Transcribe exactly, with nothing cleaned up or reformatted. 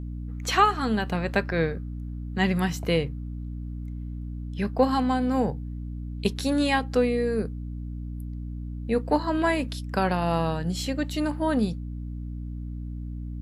チャーハンが食べたくなりまして、横浜のエキニアという、横浜駅から西口の方に